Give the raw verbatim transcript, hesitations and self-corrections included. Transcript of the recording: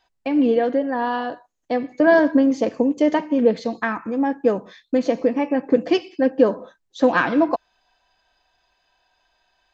Em nghĩ đầu tiên là em tức là mình sẽ không chê trách cái việc sống ảo, nhưng mà kiểu mình sẽ khuyến khích là khuyến khích là kiểu sống ảo nhưng mà có